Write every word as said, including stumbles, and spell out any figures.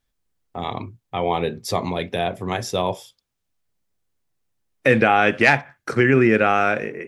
Um, I wanted something like that for myself. And uh yeah, clearly it uh